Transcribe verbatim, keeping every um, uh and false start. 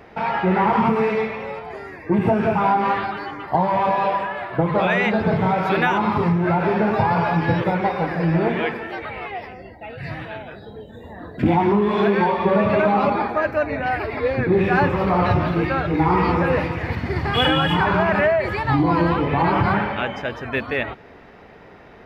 के नाम से इस संस्थान और डॉक्टर राजेंद्र प्रसाद के नाम से राजेंद्र पार्क की परिक्रमा करते हुए हम लोग बहुत गौरव अच्छा अच्छा देते हैं।